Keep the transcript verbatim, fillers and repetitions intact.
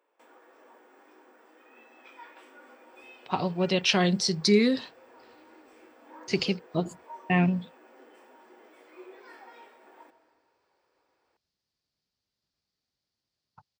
part of what they're trying to do to keep us down.